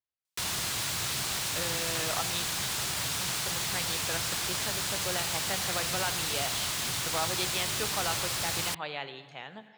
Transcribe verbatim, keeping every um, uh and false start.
Ö, amit most megnézted azt a kétszázötöt dollár hetente, vagy valami ilyesmi. Szóval, hogy egy ilyen tök alap, hogy kb. Ne halljál éhen.